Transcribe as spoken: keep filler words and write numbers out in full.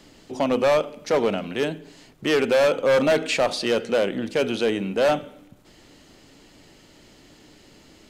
Bu konuda çok önemli. Bir de örnek şahsiyetler ülke düzeyinde